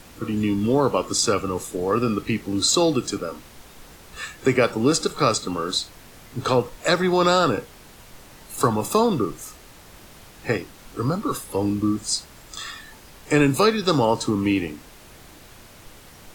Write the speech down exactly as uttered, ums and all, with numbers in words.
but he knew more about the seven oh four than the people who sold it to them. They got the list of customers and called everyone on it from a phone booth. Hey, remember phone booths? And invited them all to a meeting.